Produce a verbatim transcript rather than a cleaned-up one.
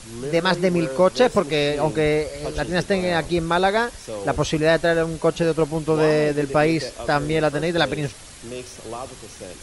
de más de mil coches, porque aunque la tienda esté aquí en Málaga, la posibilidad de traer un coche de otro punto de, del país también la tenéis, de la península.